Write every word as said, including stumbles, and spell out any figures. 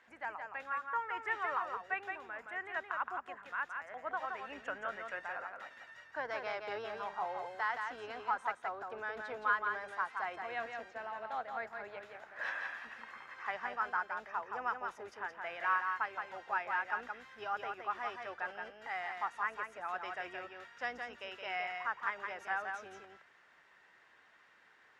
呢就係溜冰啦。當你將個溜冰同埋將呢個打波結合埋一齊，我覺得我哋已經盡咗我哋最大嘅能力。佢哋嘅表現好好，第一次已經學識到點樣轉彎、點樣殺掣，好有潛質啦！我覺得我哋可以退役嘅。喺香港打籃球，因為好少場地啦，費用好貴啦。咁而我哋如果係做緊誒學生嘅時候，我哋就要將自己嘅 part time 嘅所有錢